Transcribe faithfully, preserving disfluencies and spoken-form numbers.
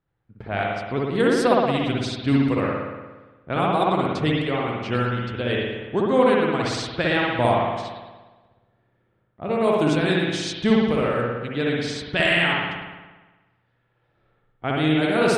Pat, but you're something even stupider. And I'm, I'm going to take you on a journey today. We're going into my spam box. I don't know if there's anything stupider than getting spammed. I mean, I gotta